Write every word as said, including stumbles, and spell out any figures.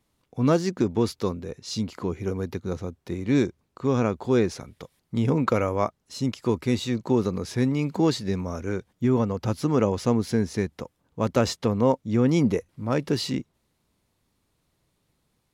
同じくボストンで新機構を広めてくださっている桑原光栄さんと、日本からは新機構研修講座の専任講師でもあるヨガの辰村修先生と、私とのよにんで毎年